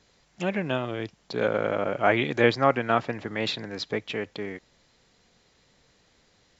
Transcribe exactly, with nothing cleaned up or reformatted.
I don't know. It uh, I there's not enough information in this picture to